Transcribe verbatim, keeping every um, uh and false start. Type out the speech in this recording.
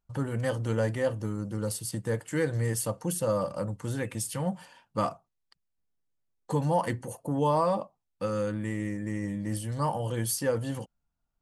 un peu le nerf de la guerre de, de la société actuelle, mais ça pousse à, à nous poser la question, bah, comment et pourquoi euh, les, les, les humains ont réussi à vivre